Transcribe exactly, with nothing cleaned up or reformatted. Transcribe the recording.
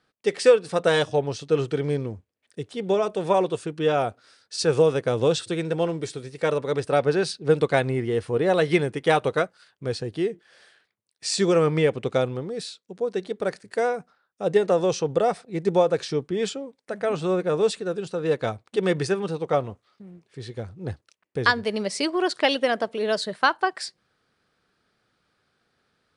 και ξέρω ότι θα τα έχω όμως στο τέλος του τριμήνου, εκεί μπορώ να το βάλω το ΦΠΑ σε δώδεκα δόσεις. Αυτό γίνεται μόνο με πιστωτική κάρτα από κάποιες τράπεζες. Δεν το κάνει η ίδια η εφορία, αλλά γίνεται και άτοκα μέσα εκεί. Σίγουρα με μία που το κάνουμε εμείς. Οπότε εκεί πρακτικά αντί να τα δώσω μπραφ, γιατί μπορώ να τα αξιοποιήσω, τα κάνω σε δώδεκα δόσεις και τα δίνω σταδιακά. Και με εμπιστεύομαι ότι θα το κάνω. Mm. Φυσικά. Ναι, παίζει. Αν δεν είμαι σίγουρος, καλύτερα να τα πληρώσω εφάπαξ.